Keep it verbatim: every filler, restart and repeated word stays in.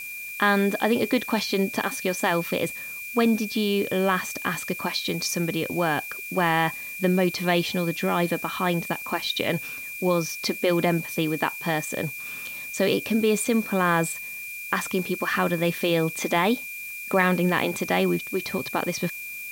And I think a good question to ask yourself is, when did you last ask a question to somebody at work where the motivation or the driver behind that question was to build empathy with that person? So it can be as simple as asking people how do they feel today, grounding that in today. We've, we've talked about this before.